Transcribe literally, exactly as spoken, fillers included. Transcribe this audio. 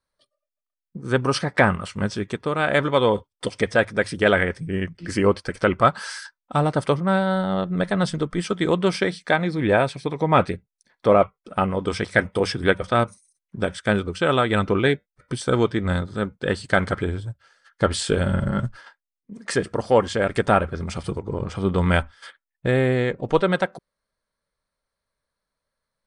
δεν πρόσεχα καν, ας πούμε, έτσι. Και τώρα έβλεπα το, το σκετσάκι, εντάξει, και έλεγα για την πληθιότητα κτλ. Αλλά ταυτόχρονα με έκανε να συνειδητοποιήσω ότι όντως έχει κάνει δουλειά σε αυτό το κομμάτι. Τώρα, αν όντως έχει κάνει τόση δουλειά και αυτά, εντάξει, κανείς δεν το ξέρει, αλλά για να το λέει, πιστεύω ότι ναι, έχει κάνει κάποιες. κάποιες ε, ξέρεις, προχώρησε αρκετά, ρε παιδί μου, σε αυτό το, σε αυτό το τομέα. Ε, οπότε μετά